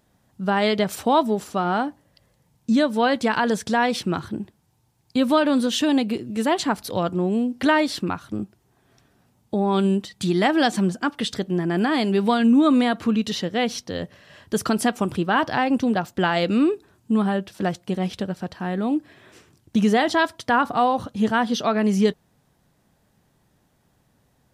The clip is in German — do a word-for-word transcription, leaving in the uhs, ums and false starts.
weil der Vorwurf war, ihr wollt ja alles gleich machen. Ihr wollt unsere schöne Ge- Gesellschaftsordnung gleich machen. Und die Levelers haben das abgestritten. Nein, nein, nein, wir wollen nur mehr politische Rechte. Das Konzept von Privateigentum darf bleiben, nur halt vielleicht gerechtere Verteilung. Die Gesellschaft darf auch hierarchisch organisiert